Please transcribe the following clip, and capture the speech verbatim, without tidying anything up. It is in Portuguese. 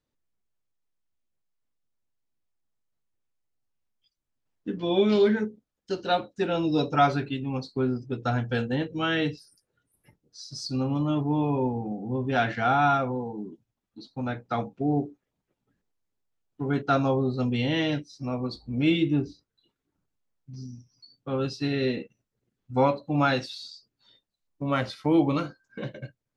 De boa, hoje eu tô tra- tirando do atraso aqui de umas coisas que eu tava pendente, mas se- senão eu não vou, vou viajar, vou desconectar um pouco, aproveitar novos ambientes, novas comidas, para ver se volto com mais, com mais fogo, né?